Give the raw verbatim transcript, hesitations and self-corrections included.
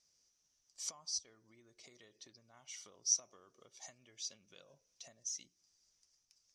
Foster relocated to the Nashville suburb of Hendersonville, Tennessee.